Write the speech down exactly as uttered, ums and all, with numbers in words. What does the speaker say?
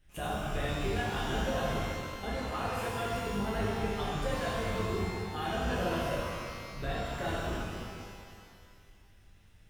बँकेला आनंद आहे आणि आज सकाळी तुम्हाला इथे आमच्या शाखेत बघून आनंद झाला सर. बँक कारकून